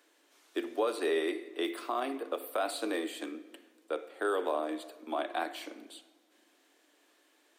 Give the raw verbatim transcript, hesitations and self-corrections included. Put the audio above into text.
It was a, a kind of fascination that paralyzed my actions.